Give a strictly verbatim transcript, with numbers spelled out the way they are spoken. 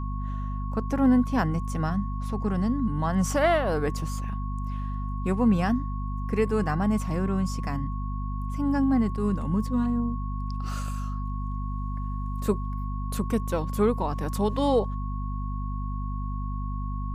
겉으로는 티 안 냈지만 속으로는 만세 외쳤어요. 여보 미안. 그래도 나만의 자유로운 시간. 생각만 해도 너무 좋아요. 좋, 좋겠죠. 좋을 것 같아요. 저도